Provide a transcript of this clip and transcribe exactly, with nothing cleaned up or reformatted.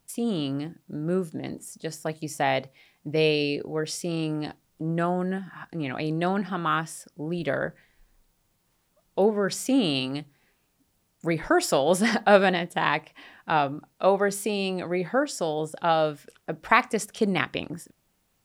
seeing movements, just like you said. They were seeing known, you know, a known Hamas leader overseeing rehearsals of an attack, um, overseeing rehearsals of uh, practiced kidnappings.